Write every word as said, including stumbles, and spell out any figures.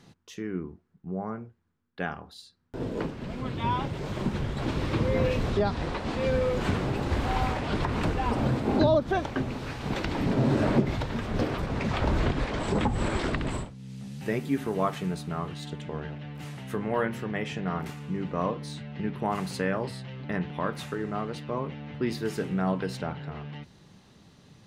two, one, douse. One more douse. Three, yeah. two, one, douse. Oh, it's it. Thank you for watching this Maugus tutorial. For more information on new boats, new Quantum sails, and parts for your Maugus boat, please visit maugus dot com.